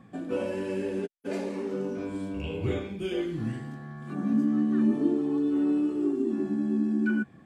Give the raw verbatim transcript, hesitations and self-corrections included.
bells, when they ring.